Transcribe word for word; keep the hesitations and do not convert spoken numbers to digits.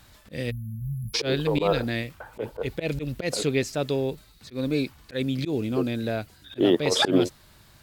Eh, cioè il Insomma, Milan e, e- e perde un pezzo che è stato, secondo me, tra i migliori, no? Nel- nella sì, forse pessima mi-